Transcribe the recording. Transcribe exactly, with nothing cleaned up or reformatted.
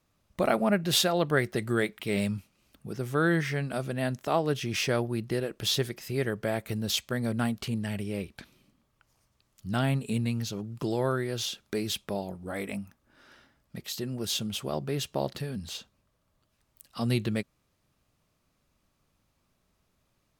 But I wanted to celebrate the great game with a version of an anthology show we did at Pacific Theater back in the spring of nineteen ninety-eight. Nine innings of glorious baseball writing, mixed in with some swell baseball tunes. I'll need to make